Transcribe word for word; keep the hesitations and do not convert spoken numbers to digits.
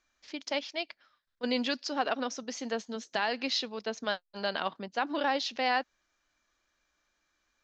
viel Technik. Und Ninjutsu hat auch noch so ein bisschen das Nostalgische, wo dass man dann auch mit Samurai-Schwert